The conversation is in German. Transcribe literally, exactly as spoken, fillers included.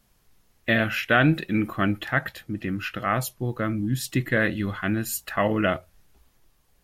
Er stand in Kontakt mit dem Straßburger Mystiker Johannes Tauler.